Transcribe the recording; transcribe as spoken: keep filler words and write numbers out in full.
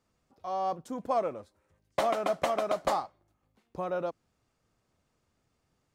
um, two putters. Putter, putter, pop. Putter,